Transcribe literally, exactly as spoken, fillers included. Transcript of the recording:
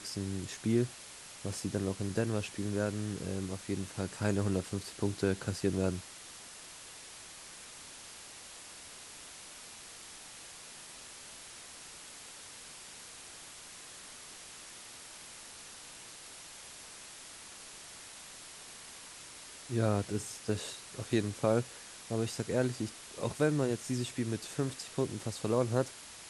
nächsten Spiel, was sie dann auch in Denver spielen werden, ähm, auf jeden Fall keine hundertfünfzig Punkte kassieren werden. Ja, das, das auf jeden Fall. Aber ich sag ehrlich, ich, auch wenn man jetzt dieses Spiel mit fünfzig Punkten fast verloren hat,